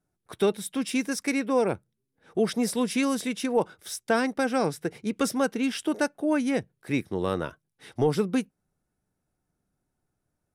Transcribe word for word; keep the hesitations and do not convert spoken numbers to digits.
Кто-то стучит из коридора. Уж не случилось ли чего? Встань, пожалуйста, и посмотри, что такое!» — крикнула она. «Может быть,